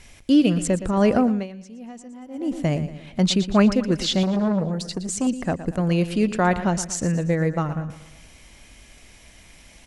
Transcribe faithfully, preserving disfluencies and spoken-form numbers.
Eating, said Polly. Oh, Mamsie hasn't had anything. And she pointed with shame and remorse to the seed cup with only a few dried husks in the very bottom.